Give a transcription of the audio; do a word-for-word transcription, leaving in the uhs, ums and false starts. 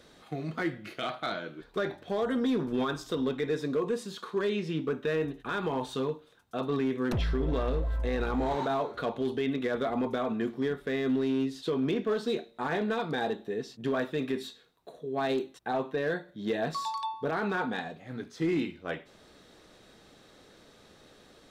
Oh my god. Like, part of me wants to look at this and go, this is crazy, but then I'm also a believer in true love, and I'm all about couples being together. I'm about nuclear families. So me personally, I am not mad at this. Do I think it's quite out there? Yes, but I'm not mad. And the tea, like...